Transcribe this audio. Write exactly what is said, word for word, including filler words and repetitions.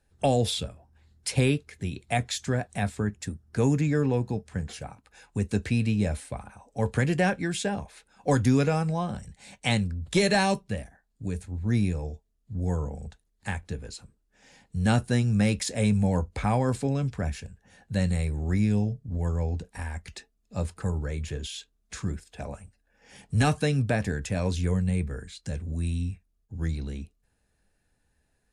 Also, take the extra effort to go to your local print shop with the P D F file, or print it out yourself, or do it online, and get out there with real world activism. Nothing makes a more powerful impression than a real world act of courageous truth-telling. Nothing better tells your neighbors that we really